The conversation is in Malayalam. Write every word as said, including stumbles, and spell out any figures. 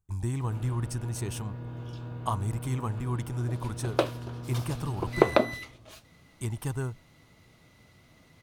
ഇന്ത്യയിൽ വണ്ടി ഓടിച്ചതിന് ശേഷം അമേരിക്കയിൽ വണ്ടി ഓടിക്കുന്നതിനെക്കുറിച്ച് എനിക്കത്ര ഉറപ്പില്ല. എനിക്കത്